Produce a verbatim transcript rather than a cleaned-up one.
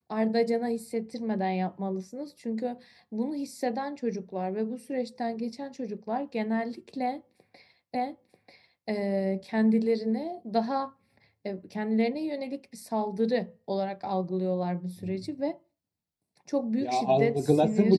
Ardacan'a hissettirmeden yapmalısınız. Çünkü bunu hisseden çocuklar ve bu süreçten geçen çocuklar genellikle de e, kendilerini daha e, kendilerine yönelik bir saldırı olarak algılıyorlar bu süreci ve çok büyük Ya şiddet, algılasın bu sinir,